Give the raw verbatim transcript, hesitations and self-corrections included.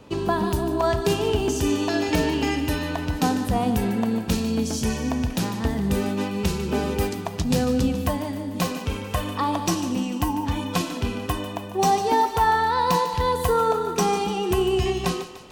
把我的心放在你的心坎里，有一份爱的礼物，我要把它送给你。